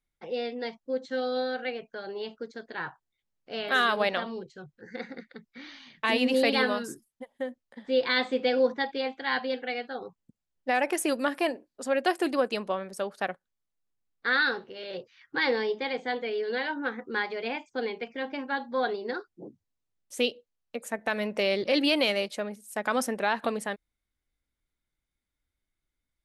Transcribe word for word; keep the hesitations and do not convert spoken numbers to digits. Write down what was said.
Eh, no escucho reggaetón ni escucho trap. Eh, no Ah, me gusta bueno, mucho. ahí Mira, diferimos. sí, ah, si te gusta a ti el trap y el reggaetón. La verdad que sí, más que, sobre todo este último tiempo me empezó a gustar. Ah, ok. Bueno, interesante. Y uno de los ma- mayores exponentes creo que es Bad Bunny, ¿no? Sí, exactamente. Él, él viene, de hecho, me- sacamos entradas con mis amigos.